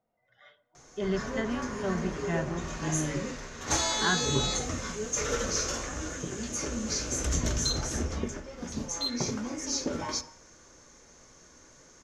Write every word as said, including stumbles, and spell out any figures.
El estadio está ubicado en el Av.